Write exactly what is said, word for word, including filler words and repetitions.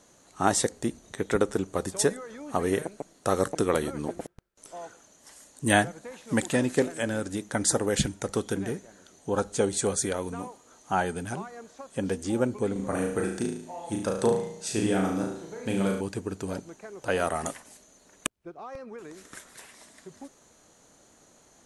ആ ശക്തി കെട്ടിടത്തിൽ പതിച്ച് അവയെ തകർത്തു കളയുന്നു. ഞാൻ മെക്കാനിക്കൽ എനർജി കൺസർവേഷൻ തത്വത്തിൻ്റെ ഉറച്ച വിശ്വാസിയാകുന്നു. ആയതിനാൽ എൻ്റെ ജീവൻ പോലും പണയപ്പെടുത്തി ഈ തത്വം ശരിയാണെന്ന് നിങ്ങളെ ബോധ്യപ്പെടുത്തുവാൻ തയ്യാറാണ്.